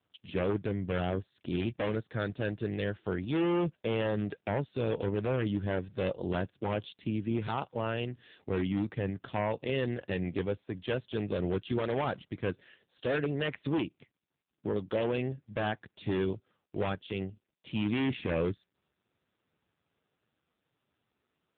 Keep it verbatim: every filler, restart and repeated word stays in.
Joe Dombrowski bonus content in there for you. And also over there you have the Let's Watch T V hotline where you can call in and give us suggestions on what you want to watch, because starting next week we're going back to watching T V shows